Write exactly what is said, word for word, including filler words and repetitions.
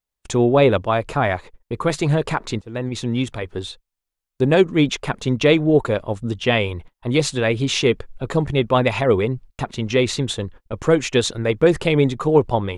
to a whaler by a kayak, requesting her captain to lend me some newspapers. The note reached Captain J. Walker of the Jane, and yesterday his ship, accompanied by the heroine, Captain J. Simpson, approached us and they both came in to call upon me.